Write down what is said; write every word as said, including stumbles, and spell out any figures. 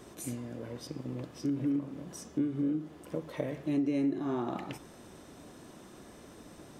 Yeah, rosy moments, mm-hmm. moments. Mm-hmm. Okay. And then uh,